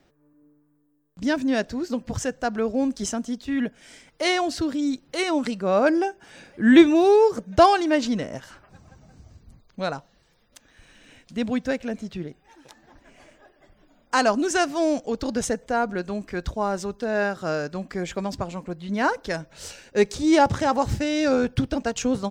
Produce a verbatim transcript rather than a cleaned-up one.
Bienvenue à tous donc pour cette table ronde qui s'intitule « Et on sourit et on rigole, l'humour dans l'imaginaire ». Voilà. Débrouille-toi avec l'intitulé. Alors, nous avons autour de cette table donc trois auteurs. Euh, donc, je commence par Jean-Claude Dugnac, euh, qui, après avoir fait euh, tout un tas de choses dans